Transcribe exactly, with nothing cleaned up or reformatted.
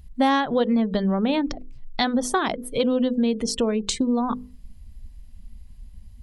That wouldn't have been romantic, and besides, it would have made the story too long.